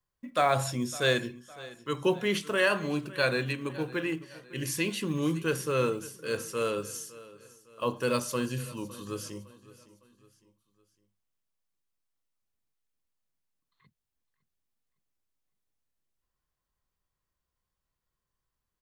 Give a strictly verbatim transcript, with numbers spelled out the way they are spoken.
Tá, assim, sério. Meu corpo ia estranhar muito, cara. Ele, meu corpo, ele, ele sente muito essas, essas alterações e fluxos, assim.